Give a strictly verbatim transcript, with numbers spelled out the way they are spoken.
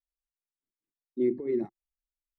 你贵了